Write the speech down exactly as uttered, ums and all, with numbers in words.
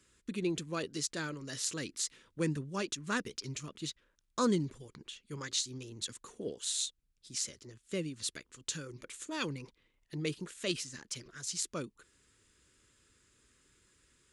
beginning to write this down on their slates, when the White Rabbit interrupted. "Unimportant, Your Majesty means, of course," he said in a very respectful tone, but frowning and making faces at him as he spoke.